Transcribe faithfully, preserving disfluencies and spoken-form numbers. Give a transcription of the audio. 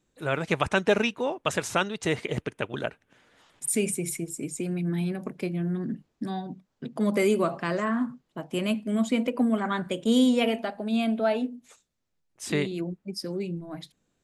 La verdad es que es bastante rico, para hacer sándwich es espectacular. Sí, sí, sí, sí, sí, me imagino porque yo no, no, como te digo, acá la, la tiene, uno siente como la mantequilla que está comiendo ahí Sí. y uno dice, uy, no, esto.